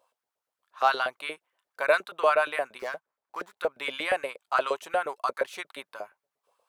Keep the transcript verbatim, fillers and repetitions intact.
ਹਾਲਾਂਕਿ ਕਰੰਤ ਦੁਆਰਾ ਲਿਆਂਦੀਆਂ ਕੁਝ ਤਬਦੀਲੀਆਂ ਨੇ ਆਲੋਚਨਾ ਨੂੰ ਆਕਰਸ਼ਿਤ ਕੀਤਾ।